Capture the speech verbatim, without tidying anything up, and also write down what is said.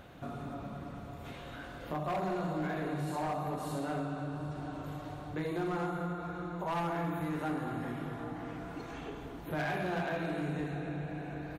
فقال لهم عليه الصلاة والسلام: بينما راع في غنم فعدى عليه ذئب